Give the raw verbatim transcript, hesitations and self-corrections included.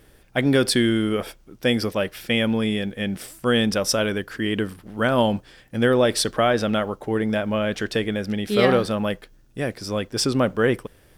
I can go to things with like family and, and friends outside of the creative realm, and they're like surprised I'm not recording that much or taking as many photos. Yeah. And I'm like, yeah, because like this is my break.